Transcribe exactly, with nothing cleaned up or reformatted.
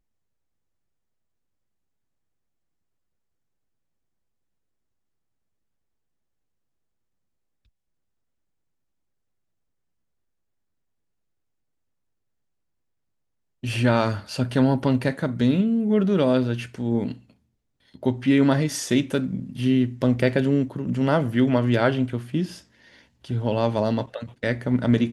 Já, só que é uma panqueca bem gordurosa, tipo, eu copiei uma receita de panqueca de um, cru- de um navio, uma viagem que eu fiz, que rolava lá uma panqueca americana.